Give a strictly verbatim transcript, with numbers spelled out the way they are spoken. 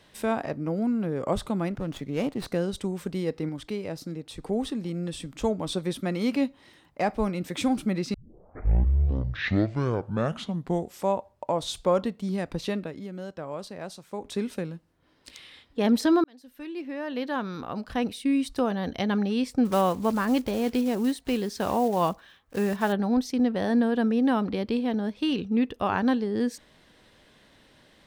før at nogen øh, også kommer ind på en psykiatrisk skadestue, fordi at det måske er sådan lidt psykoselignende symptomer. Så hvis man ikke er på en infektionsmedicin, så vær opmærksom på for at spotte de her patienter, i og med at der også er så få tilfælde. Jamen, så må man selvfølgelig høre lidt om omkring sygehistorien og anamnesen, hvor, hvor mange dage det her udspillet sig over. Øh, har der nogensinde været noget, der minder om det? Er det her noget helt nyt og anderledes?